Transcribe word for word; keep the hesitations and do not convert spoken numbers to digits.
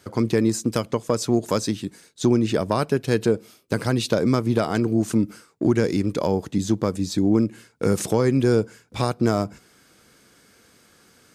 Da kommt ja nächsten Tag doch was hoch, was ich so nicht erwartet hätte. Dann kann ich da immer wieder anrufen oder eben auch die Supervision, äh, Freunde, Partner.